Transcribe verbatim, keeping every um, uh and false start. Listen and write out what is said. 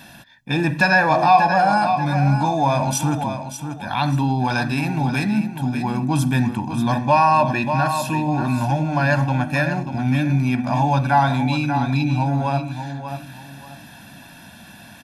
اللي ابتدى يوقعه بقى من جوه أسرته. عنده ولدين وبنت وجوز بنته، الأربعة بيتنافسوا إن هم ياخدوا مكانه، ومين يبقى هو دراع اليمين ومين هو